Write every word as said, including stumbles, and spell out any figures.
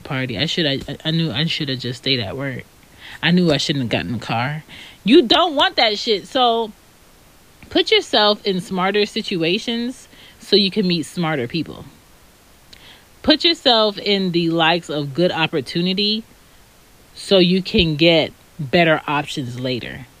party. I should I, I knew I should have just stayed at work. I knew I shouldn't have gotten in the car. You don't want that shit. So put yourself in smarter situations so you can meet smarter people. Put yourself in the likes of good opportunity so you can get better options later.